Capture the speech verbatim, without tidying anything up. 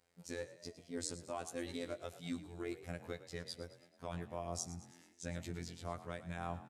to, to hear some thoughts there. You gave a, a few great kind of quick tips with calling your boss and saying I'm too busy to talk right now.